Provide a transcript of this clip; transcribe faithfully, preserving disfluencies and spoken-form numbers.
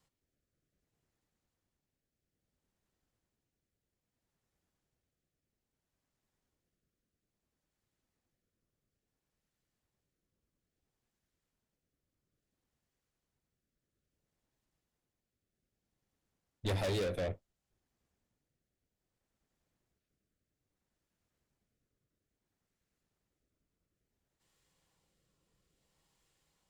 دي حقيقة فعلا.